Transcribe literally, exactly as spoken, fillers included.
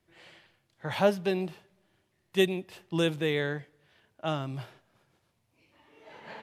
Her husband didn't live there. Um,